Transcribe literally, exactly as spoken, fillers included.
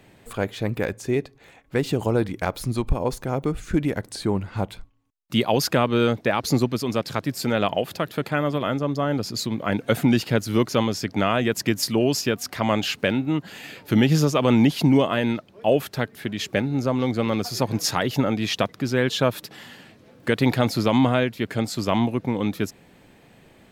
Frank Schenker erzählt, welche Rolle die Erbsensuppe-Ausgabe für die Aktion hat. Die Ausgabe der Erbsensuppe ist unser traditioneller Auftakt für Keiner soll einsam sein. Das ist so ein öffentlichkeitswirksames Signal. Jetzt geht's los, jetzt kann man spenden. Für mich ist das aber nicht nur ein Auftakt für die Spendensammlung, sondern es ist auch ein Zeichen an die Stadtgesellschaft. Göttingen kann Zusammenhalt, wir können zusammenrücken und wir